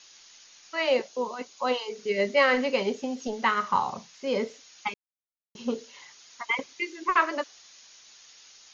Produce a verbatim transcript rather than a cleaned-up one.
对，我我我也觉得这样就感觉心情大好，是也是开心，就是他们的